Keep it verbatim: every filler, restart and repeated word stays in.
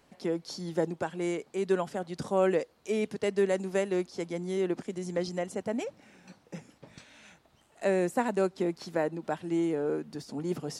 qui va nous parler et de l'enfer du troll et peut-être de la nouvelle qui a gagné le prix des Imaginales cette année. Euh, Sarah Dock qui va nous parler euh, de son livre